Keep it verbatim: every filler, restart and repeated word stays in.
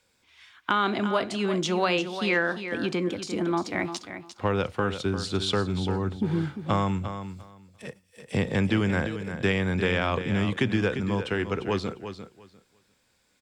Um, and what um, do you enjoy, enjoy here, here that you didn't get to do in the military? Part of that first is just serving the Lord. Mm-hmm. Um, um, and, and doing that day in and day out. You know, you could do that in the military, but it wasn't